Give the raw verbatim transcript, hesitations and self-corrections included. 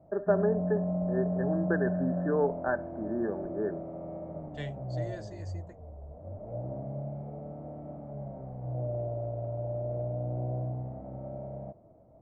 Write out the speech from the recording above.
Ciertamente eh, es un beneficio adquirido, Miguel. Sí, sí, sí, sí. Te...